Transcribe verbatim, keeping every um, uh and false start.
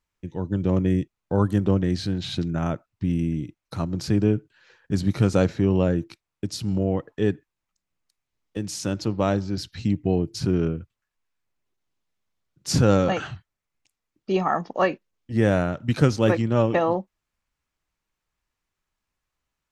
think organ donate organ donations should not be compensated is because I feel like it's more it incentivizes people to to Like be harmful, like yeah, because like like you know kill.